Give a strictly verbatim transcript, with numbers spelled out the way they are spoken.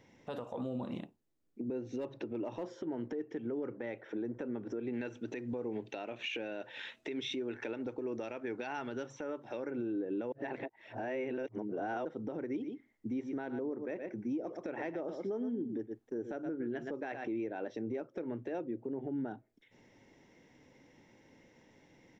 فتح عموما يعني. بالظبط، بالاخص منطقه اللور باك، في اللي انت لما بتقولي الناس بتكبر وما بتعرفش آه، تمشي والكلام ده كله، ضهرها بيوجعها، ما ده بسبب حوار ال- اللي هو اي اللي في الظهر دي دي اسمها اللور باك. دي اكتر حاجه اصلا بتسبب للناس وجع كبير، علشان دي اكتر منطقه بيكونوا هم